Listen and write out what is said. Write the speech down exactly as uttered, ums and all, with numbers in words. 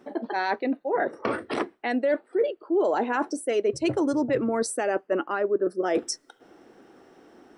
back and forth. And they're pretty cool. I have to say, they take a little bit more setup than I would have liked